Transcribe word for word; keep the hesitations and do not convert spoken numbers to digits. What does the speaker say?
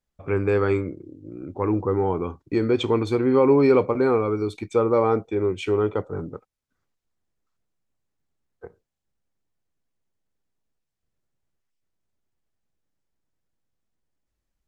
prendeva in, in qualunque modo. Io invece quando serviva lui, io la pallina la vedevo schizzare davanti e non riuscivo neanche a prenderla. Eh,